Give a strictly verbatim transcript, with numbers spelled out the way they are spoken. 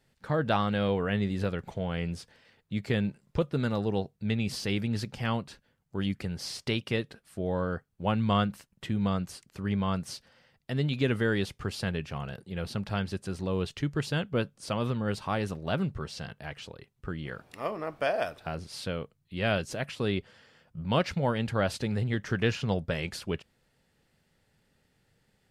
Cardano or any of these other coins, you can put them in a little mini savings account where you can stake it for one month, two months, three months, and then you get a various percentage on it. You know, sometimes it's as low as two percent, but some of them are as high as eleven percent actually per year. Oh, not bad. Uh, so, yeah, it's actually much more interesting than your traditional banks, which